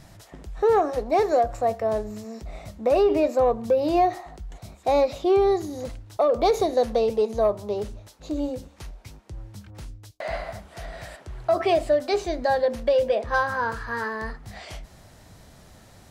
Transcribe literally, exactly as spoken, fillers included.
Huh, this looks like a baby zombie. And here's, oh, this is a baby zombie. Okay, so this is not a baby, ha ha ha.